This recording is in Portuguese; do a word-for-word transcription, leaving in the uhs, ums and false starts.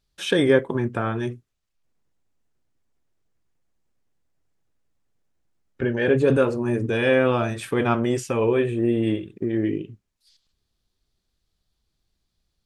Cheguei a comentar, né? Primeiro dia das mães dela, a gente foi na missa hoje e, e